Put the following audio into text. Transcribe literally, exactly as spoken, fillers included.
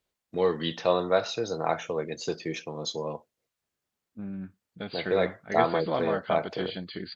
more retail investors and actual like institutional as well. Mm, that's And I feel true. like I that guess there's a might lot play a more factor. competition too